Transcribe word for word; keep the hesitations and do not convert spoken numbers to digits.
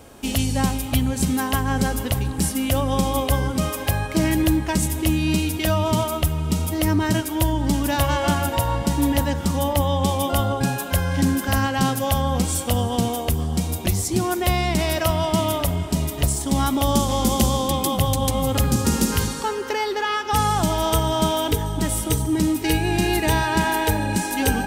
Y no es nada de ficción que en un castillo de amargura me dejó en un calabozo prisionero de su amor. Contra el dragón de sus mentiras yo